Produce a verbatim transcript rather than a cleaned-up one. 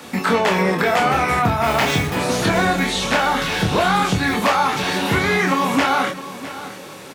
Kogaś sebičná, lážlivá, výrovná.